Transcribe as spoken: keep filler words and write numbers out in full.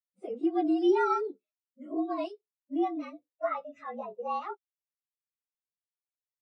เสียงที่วันนี้หรือยังรู้ไหมเรื่องนั้นกลายเป็นข่าวใหญ่ไปแล้ว